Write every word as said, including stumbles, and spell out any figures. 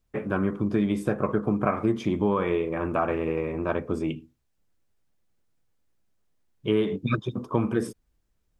Dal mio punto di vista è proprio comprarti il cibo e andare, andare così. E budget complessivo.